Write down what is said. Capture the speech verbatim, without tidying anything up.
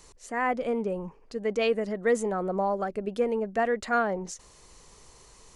Sad ending to the day that had risen on them all like a beginning of better times.